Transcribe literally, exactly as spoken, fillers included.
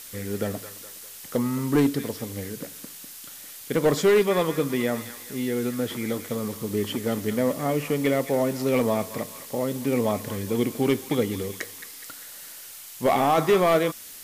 എഴുതണം. കംപ്ലീറ്റ് പ്രസംഗം എഴുതാം. പിന്നെ കുറച്ച് കഴിയുമ്പോൾ നമുക്ക് എന്ത് ചെയ്യാം, ഈ എഴുതുന്ന ശീലമൊക്കെ നമുക്ക് ഉപേക്ഷിക്കാം. പിന്നെ ആവശ്യമെങ്കിൽ ആ പോയിന്റ്സുകൾ മാത്രം പോയിന്റുകൾ മാത്രം എഴുതുക, ഒരു കുറിപ്പ് കയ്യിൽ വെക്കുക. അപ്പോൾ ആദ്യം ആദ്യം